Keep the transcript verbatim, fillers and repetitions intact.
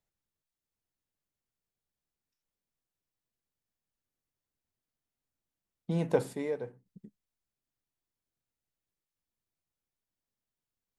Quinta-feira.